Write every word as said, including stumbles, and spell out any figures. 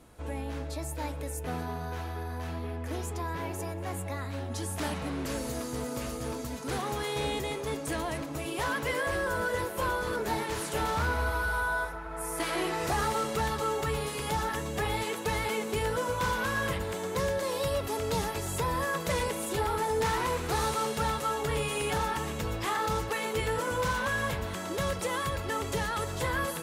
Just like the sparkly stars in the sky, just like the moon glowing in the dark. We are beautiful and strong. Say bravo, bravo, we are brave, brave. You are. Believe in yourself, it's your life. Bravo, bravo, we are. How brave you are. No doubt, no doubt, just